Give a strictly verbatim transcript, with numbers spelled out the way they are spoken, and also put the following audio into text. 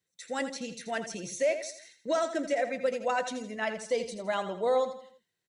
twenty twenty-six. Welcome to everybody watching in the United States and around the world.